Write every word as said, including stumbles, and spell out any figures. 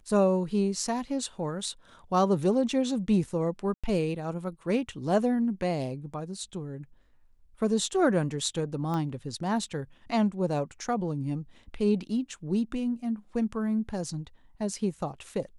So he sat his horse while the villagers of Beethorpe were paid out of a great leathern bag by the steward. For the steward understood the mind of his master, and, without troubling him, paid each weeping and whimpering peasant as he thought fit.